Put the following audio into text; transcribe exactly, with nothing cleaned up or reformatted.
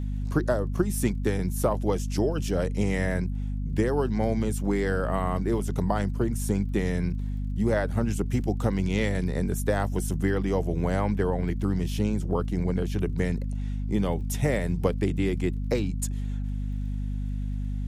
pre- uh, precinct in Southwest Georgia, and there were moments where um, it was a combined precinct, and you had hundreds of people coming in, and the staff was severely overwhelmed. There were only three machines working when there should have been, you know, ten, but they did get eight.